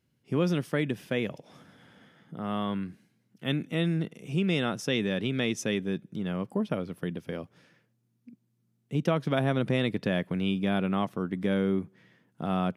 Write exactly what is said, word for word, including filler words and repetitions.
he wasn't afraid to fail. Um, and and he may not say that. He may say that, you know, of course I was afraid to fail. He talks about having a panic attack when he got an offer to go uh,